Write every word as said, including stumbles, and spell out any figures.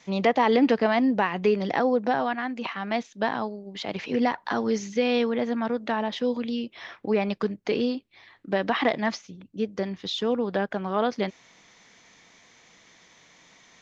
يعني ده اتعلمته كمان بعدين. الاول بقى وانا عندي حماس بقى ومش عارف ايه، لا وازاي ولازم ارد على شغلي، ويعني كنت ايه، ب- بحرق نفسي جدا في الشغل، وده كان غلط لان